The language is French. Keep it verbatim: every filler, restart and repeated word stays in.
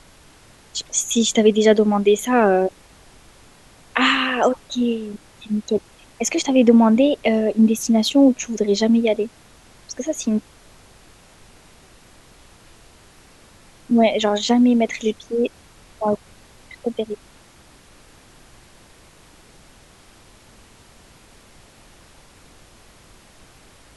Si je t'avais déjà demandé ça. euh, Ah, ok. C'est nickel. Est-ce que je t'avais demandé euh, une destination où tu voudrais jamais y aller? Parce que ça, c'est une... Ouais, genre jamais mettre les pieds dans le terrible.